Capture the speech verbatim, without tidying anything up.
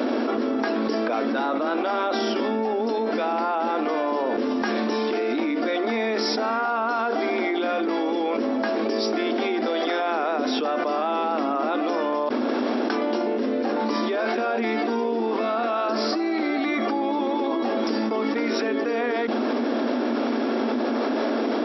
Κατάδα να σου κάνω και οι παινιές αντιλαλούν στη γειτονιά σου απάνω. Για χάρη του βασιλικού ποτίζεται